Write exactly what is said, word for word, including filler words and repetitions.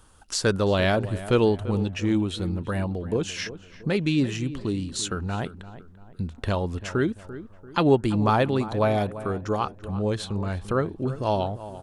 said the lad who fiddled when the Jew was in the bramble bush. "May be as you please, Sir Knight. And to tell the truth, I will be mightily glad for a drop to moisten my throat withal."